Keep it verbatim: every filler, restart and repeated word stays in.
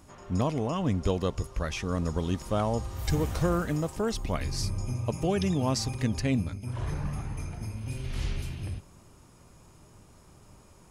not allowing buildup of pressure on the relief valve to occur in the first place, avoiding loss of containment.